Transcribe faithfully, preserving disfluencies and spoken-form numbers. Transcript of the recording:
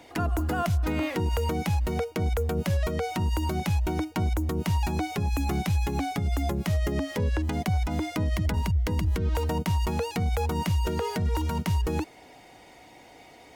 Kapı kapı.